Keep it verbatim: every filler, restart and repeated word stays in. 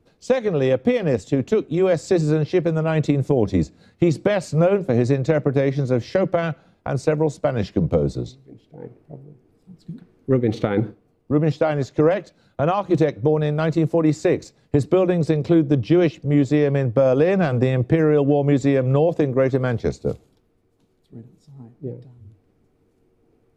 Secondly, a pianist who took U S citizenship in the nineteen forties. He's best known for his interpretations of Chopin and several Spanish composers. Rubinstein, probably. Rubinstein. Rubinstein is correct. An architect born in nineteen forty-six. His buildings include the Jewish Museum in Berlin and the Imperial War Museum North in Greater Manchester. It's right outside. Yeah.